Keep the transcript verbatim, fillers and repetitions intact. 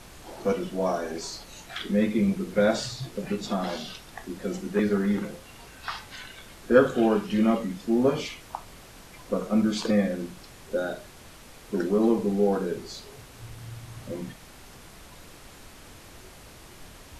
but is wise, making the best of the time, because the days are evil. Therefore, do not be foolish, but understand that the will of the Lord is. And